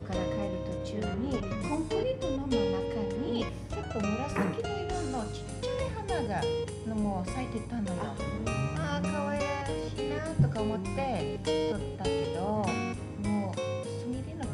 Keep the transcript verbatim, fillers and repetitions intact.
から帰る途中にコンクリートの真ん中にちょっと紫の色のちっちゃい花がのも咲いてたのよ。ああ可愛らしいなとか思って撮ったけど、もうスミレの